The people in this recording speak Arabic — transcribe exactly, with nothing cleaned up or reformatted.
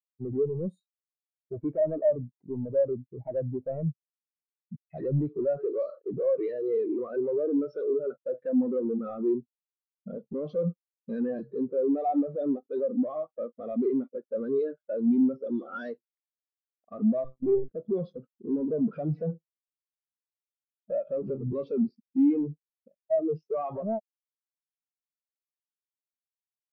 مليون ونص، وفي كمان الارض والمضارب والحاجات دي، فاهم؟ الحاجات دي كلها تبقى ايجار. يعني المضارب مثلا قول هنحتاج كام مضرب للملعبين؟ اتناشر. يعني انت الملعب مثلا محتاج اربعه، فالملعبين محتاج ثمانيه، فهتجيب مثلا معاك اربعه ف اتناشر، المضرب بخمسه، فخمسه في اتناشر ب ستين. مش صعبه.